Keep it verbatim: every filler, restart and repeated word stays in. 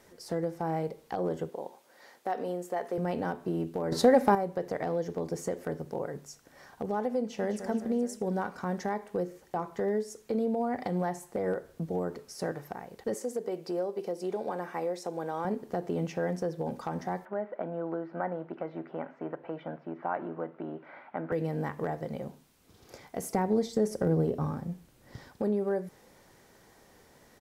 certified eligible. That means that they might not be board certified, but they're eligible to sit for the boards. A lot of insurance companies will not contract with doctors anymore unless they're board certified. This is a big deal because you don't want to hire someone on that the insurances won't contract with and you lose money because you can't see the patients you thought you would be and bring in that revenue. Establish this early on. When you rev